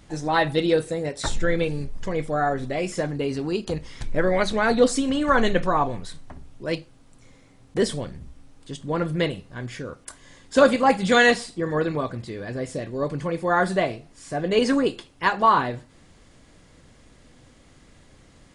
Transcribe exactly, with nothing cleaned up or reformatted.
this live video thing that's streaming twenty-four hours a day, seven days a week, and every once in a while you'll see me run into problems. Like this one. Just one of many, I'm sure. So if you'd like to join us, you're more than welcome to. As I said, we're open twenty-four hours a day, seven days a week, at Live.